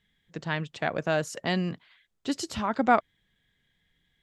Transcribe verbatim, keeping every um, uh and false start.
the time to chat with us and just to talk about